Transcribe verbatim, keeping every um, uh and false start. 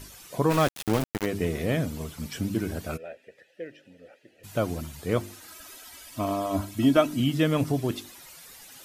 코로나 지원책에 대해 뭐 좀 준비를 해달라 이렇게 특별 주문을 하기로 했다고 하는데요. 어, 민주당 이재명 후보